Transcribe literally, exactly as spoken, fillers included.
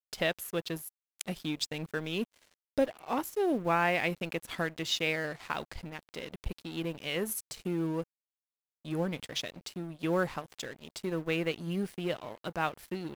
tips, which is a huge thing for me, but also why I think it's hard to share how connected picky eating is to your nutrition, to your health journey, to the way that you feel about food